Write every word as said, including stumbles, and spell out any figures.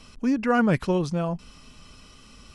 Will you dry my clothes now?